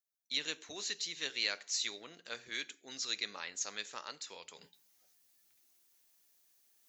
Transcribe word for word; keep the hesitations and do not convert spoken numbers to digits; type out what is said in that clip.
Ihre positive Reaktion erhöht unsere gemeinsame Verantwortung.